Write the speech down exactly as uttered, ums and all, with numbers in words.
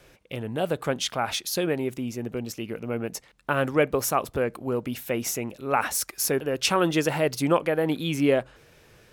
in another crunch clash, so many of these in the Bundesliga at the moment, and Red Bull Salzburg will be facing Lask. So the challenges ahead do not get any easier.